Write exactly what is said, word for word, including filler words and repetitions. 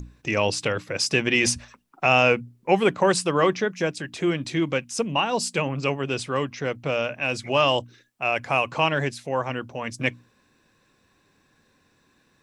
the All-Star festivities. Uh, over the course of the road trip, Jets are two and two, but some milestones over this road trip uh, as well. Uh, Kyle Connor hits four hundred points. Nick